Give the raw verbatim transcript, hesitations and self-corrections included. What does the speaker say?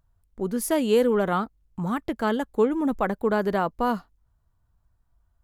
புதுசா ஏர் உழுறான், மாட்டு கால்ல கொழு முனை படக்கூடாதுடா அப்பா.